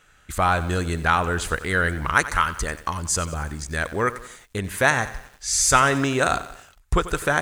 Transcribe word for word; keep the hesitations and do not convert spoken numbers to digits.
five million dollars for airing my content on somebody's network. In fact, sign me up. Put the fact